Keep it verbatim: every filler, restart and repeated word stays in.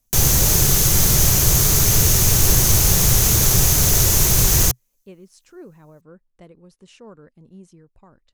It is true, however, that it was the shorter and easier part.